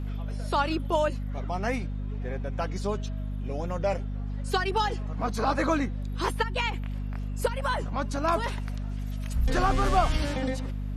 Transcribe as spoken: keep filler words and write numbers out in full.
Sorry बोल। वर्मा नहीं, तेरे दद्दा की सोच। लो एंड ऑर्डर। सॉरी बोल। वर्मा चला दे गोली। हंसता क्या है? सॉरी बोल। वर्मा चला, चला वर्मा।